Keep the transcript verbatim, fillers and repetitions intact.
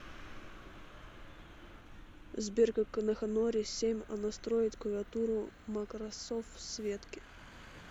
сбер как на хоноре семь а настроить клавиатуру макросов светке